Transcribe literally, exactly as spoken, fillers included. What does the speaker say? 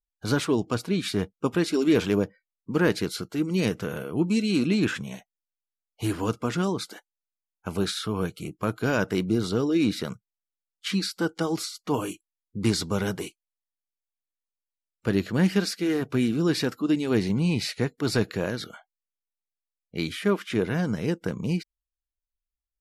Зашел постричься, попросил вежливо: «Братец, ты мне это, убери лишнее». И вот, пожалуйста. Высокий, покатый, без залысин. Чисто Толстой, без бороды. Парикмахерская появилась откуда ни возьмись, как по заказу. Еще вчера на этом месте